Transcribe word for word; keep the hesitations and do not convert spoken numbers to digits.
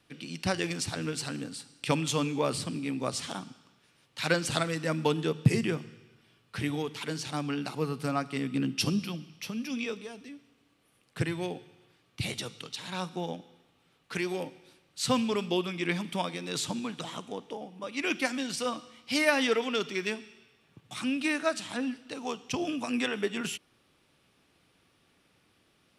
이렇게 이타적인 삶을 살면서 겸손과 섬김과 사랑, 다른 사람에 대한 먼저 배려, 그리고 다른 사람을 나보다 더 낫게 여기는 존중, 존중이 여겨야 돼요. 그리고 대접도 잘하고, 그리고 선물은 모든 길을 형통하게 했는데 선물도 하고 또 막 이렇게 하면서 해야 여러분은 어떻게 돼요? 관계가 잘 되고 좋은 관계를 맺을 수